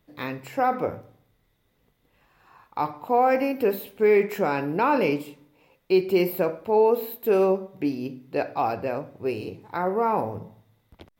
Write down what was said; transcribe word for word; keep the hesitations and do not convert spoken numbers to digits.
and trouble. According to spiritual knowledge, it is supposed to be the other way around.